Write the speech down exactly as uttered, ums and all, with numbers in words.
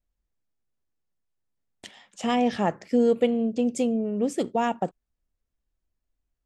ใช่ค่ะคือเป็นจริงๆรู้สึกว่าปัจ